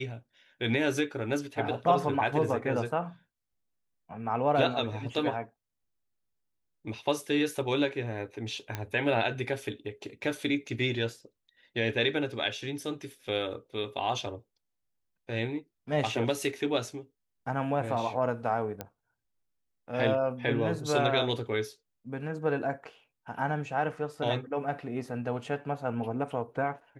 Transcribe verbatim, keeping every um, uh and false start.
لان هي ذكرى، الناس بتحب هحطها تحتفظ في بالحاجات اللي المحفظة زي كده كده، ذكرى. صح؟ مع الورق اللي ما لا بيتعملش هحطها فيه مح- حاجة. محفظتي ايه يا اسطى؟ بقول لك إيه، هت... مش هتعمل على قد كف ال... ك- كف الايد كبير يا اسطى، يعني تقريبا هتبقى عشرين سنتي في في, في عشرة، فاهمني؟ ماشي يا عشان اسطى، بس يكتبوا اسماء. أنا موافق على ماشي. حوار الدعاوي ده. حلو، أه حلو قوي، بالنسبة وصلنا كده لنقطة كويسة. بالنسبة للأكل، أنا مش عارف يا اسطى اه نعمل لهم أكل إيه، سندوتشات مثلا مغلفة وبتاع،